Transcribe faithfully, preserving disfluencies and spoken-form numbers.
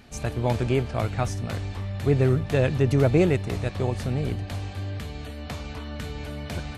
that we want to give to our customer with the, the, the durability that we also need.